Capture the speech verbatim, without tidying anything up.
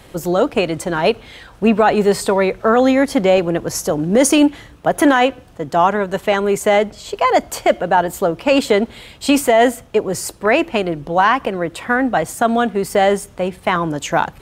was located tonight. We brought you this story earlier today when it was still missing, but tonight the daughter of the family said she got a tip about its location. She says it was spray painted black and returned by someone who says they found the truck.